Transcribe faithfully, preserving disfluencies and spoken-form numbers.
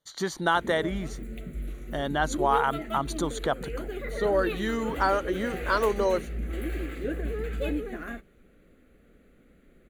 It's just not that easy. And that's why I'm I'm still skeptical. So are you? I, are you? I don't know if